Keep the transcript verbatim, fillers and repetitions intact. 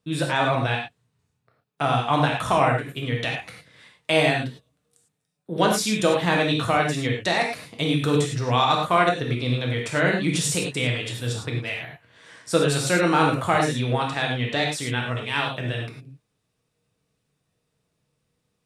who's out on that uh, on that card in your deck. And once you don't have any cards in your deck and you go to draw a card at the beginning of your turn, you just take damage if there's nothing there. So there's a certain amount of cards that you want to have in your deck so you're not running out, and then